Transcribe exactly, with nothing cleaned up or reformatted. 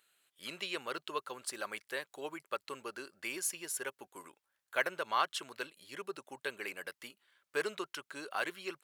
இந்திய மருத்துவ கவுன்சில் அமைத்த கோவிட் பத்தொன்பது தேசிய சிறப்புக் குழு கடந்த மார்ச் முதல் இருபது கூட்டங்களை நடத்தி, பெருந்தொற்றுக்கு அறிவியல்